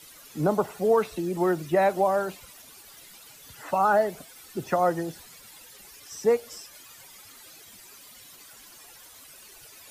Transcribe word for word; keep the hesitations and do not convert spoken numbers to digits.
Number four seed were the Jaguars. Five, the Chargers. Six,